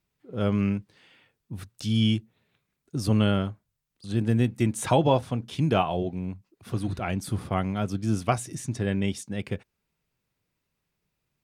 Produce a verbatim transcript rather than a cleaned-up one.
ähm, die so eine, so den, den Zauber von Kinderaugen versucht einzufangen. Also dieses, was ist hinter der nächsten Ecke?